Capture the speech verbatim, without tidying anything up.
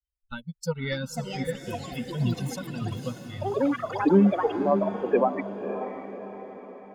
tại Victoria sau khi các cử tri có nhiều chính sách nâng lương vượt